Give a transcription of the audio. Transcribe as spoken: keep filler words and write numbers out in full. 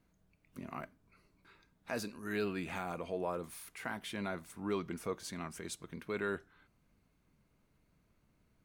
you know, I hasn't really had a whole lot of traction. I've really been focusing on Facebook and Twitter.